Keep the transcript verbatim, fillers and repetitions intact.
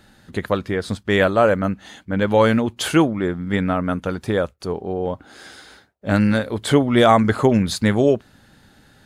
Vilka kvaliteter som spelare, men, men det var ju en otrolig vinnarmentalitet och, och en otrolig ambitionsnivå.